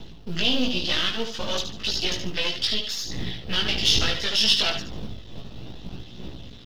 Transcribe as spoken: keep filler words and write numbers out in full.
Wenige Jahre vor Ausbruch des Ersten Weltkriegs nahm er die schweizerische Staatsbürgerschaft